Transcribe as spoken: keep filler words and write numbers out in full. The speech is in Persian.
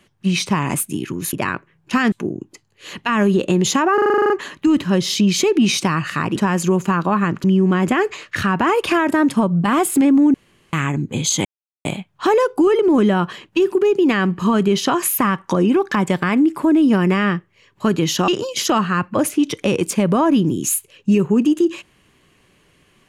بیشتر از دیروز دیدم. چند بود؟ برای امشبم دو تا شیشه بیشتر خرید. تا از رفقا هم می اومدن خبر کردم تا بزممون نرم بشه. حالا گل مولا بگو ببینم پادشاه سقایی رو قدغن میکنه یا نه؟ پادشاه این شاه عباس هیچ اعتباری نیست. یهو دیدی